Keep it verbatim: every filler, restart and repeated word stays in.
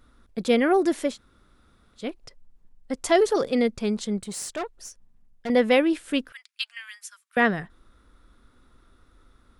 a general deficiency, a total inattention to stops, and a very frequent ignorance of grammar.